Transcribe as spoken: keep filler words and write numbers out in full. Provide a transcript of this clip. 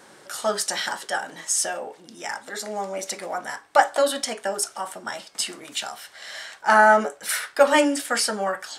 close to half done. So yeah, there's a long ways to go on that. But those would take those off of my to reach shelf. Um, going for some more